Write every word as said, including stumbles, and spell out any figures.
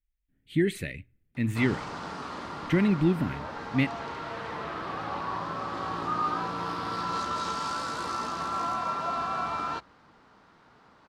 hearsay, and zero. Joining Bluevine meant